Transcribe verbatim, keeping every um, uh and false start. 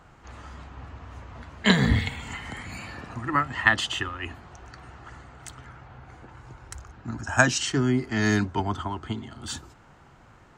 What about hatch chili? With hatch chili and boiled jalapenos.